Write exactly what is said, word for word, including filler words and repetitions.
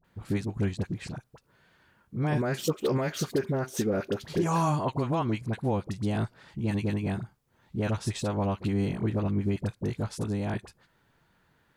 A Facebookra is nem is lett. Mert... A Microsoft, a Microsoft egy náciváltozték. Ja, akkor valamiknek volt egy ilyen, igen, igen, igen, ilyen rasszista valakivé, vagy valamivé tették azt az á í-t.